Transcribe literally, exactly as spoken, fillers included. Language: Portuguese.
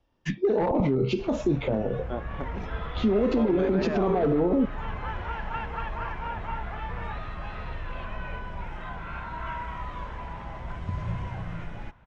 É óbvio, tipo assim, cara. Que outro lugar que a gente é trabalhou.